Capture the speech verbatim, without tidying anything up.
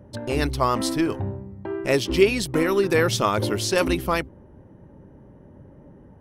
and Tom's too, as Jay's Barely There socks are seventy-five percent